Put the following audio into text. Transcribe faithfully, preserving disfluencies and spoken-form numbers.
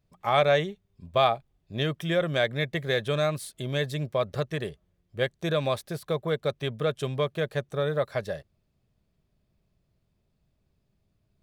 R I ବା nuclear magnetic resonance imaging ପଦ୍ଧତିରେ ବ୍ୟକ୍ତିର ମସ୍ତିଷ୍କକୁ ଏକ ତୀବ୍ର ଚୁମ୍ବକୀୟ କ୍ଷେତ୍ରରେ ରଖାଯାଏ ।